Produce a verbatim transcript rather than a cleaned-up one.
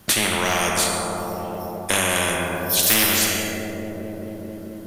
Teen Rods, and Steve's